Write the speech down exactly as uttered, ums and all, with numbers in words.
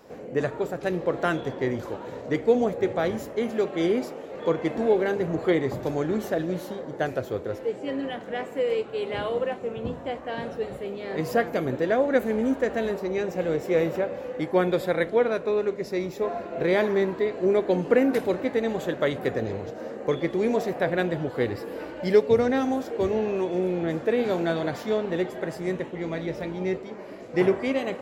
de las cosas tan importantes que dijo, de cómo este país es lo que es porque tuvo grandes mujeres como Luisa Luisi y tantas otras. Diciendo una frase de que la obra feminista estaba en su enseñanza. Exactamente, la obra feminista está en la enseñanza, lo decía ella, y cuando se recuerda todo lo que se hizo, realmente uno comprende por qué tenemos el país que tenemos, porque tuvimos estas grandes mujeres. Y lo coronamos con un, una entrega, una donación del expresidente Julio María Sanguinetti, de lo que era en aquel